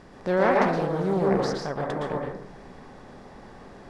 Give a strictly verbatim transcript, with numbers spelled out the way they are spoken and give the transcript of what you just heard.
They're actually yours, I retorted.